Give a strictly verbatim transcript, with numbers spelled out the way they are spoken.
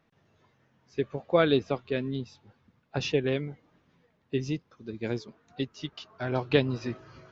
C'est pourquoi les organismes H L M hésitent pour des raisons éthiques à l'organiser.